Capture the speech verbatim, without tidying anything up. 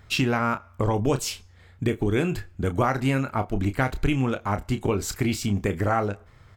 ci la roboți. De curând, The Guardian a publicat primul articol scris integral